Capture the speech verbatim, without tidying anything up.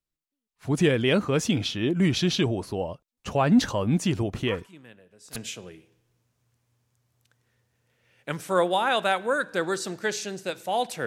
福建联合信实律师事务所传承纪录片。And for a while that worked. There were some Christians that faltered.